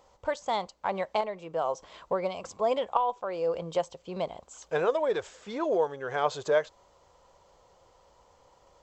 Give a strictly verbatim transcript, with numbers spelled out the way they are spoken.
percent on your energy bills. We're going to explain it all for you in just a few minutes. And another way to feel warm in your house is to actually